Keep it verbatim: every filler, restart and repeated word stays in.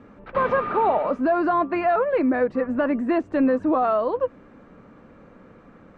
But of course, those aren't the only motives that exist in this world.